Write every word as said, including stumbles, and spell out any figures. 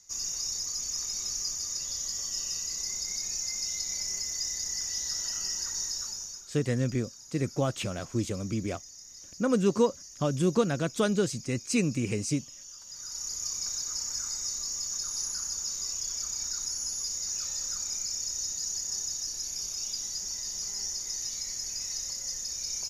所以听众朋友，这个歌唱来非常的美妙。那么如果好，如果那个转做是一个政治现实，